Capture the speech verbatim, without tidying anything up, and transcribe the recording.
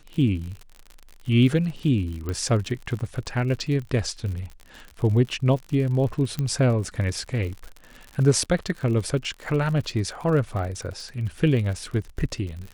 He, even he, was subject to the fatality of destiny, from which not the immortals themselves can escape, and the spectacle of such calamities horrifies us, in filling us with pity and